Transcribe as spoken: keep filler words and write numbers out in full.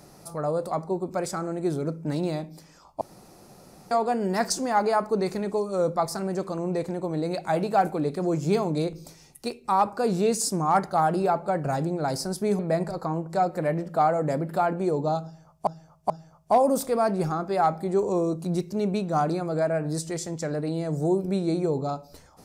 पड़ा हुआ है, तो आपको कोई परेशान होने की ज़रूरत नहीं है। क्या होगा नेक्स्ट में आगे आपको देखने को पाकिस्तान में जो कानून देखने को मिलेंगे आईडी कार्ड को लेकर, वो ये होंगे कि आपका ये स्मार्ट कार्ड ही आपका ड्राइविंग लाइसेंस भी, बैंक अकाउंट का क्रेडिट कार्ड और डेबिट कार्ड भी होगा, और उसके बाद यहाँ पे आपकी जो कि जितनी भी गाड़ियाँ वगैरह रजिस्ट्रेशन चल रही हैं वो भी यही होगा।